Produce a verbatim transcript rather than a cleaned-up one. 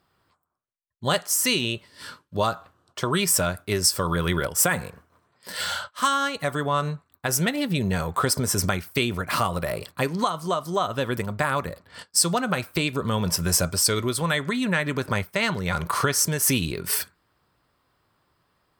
Let's see what Teresa is for really real saying. Hi, everyone. As many of you know, Christmas is my favorite holiday. I love, love, love everything about it. So one of my favorite moments of this episode was when I reunited with my family on Christmas Eve.